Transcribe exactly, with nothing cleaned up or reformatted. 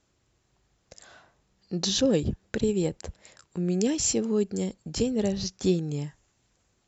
джой привет у меня сегодня день рождения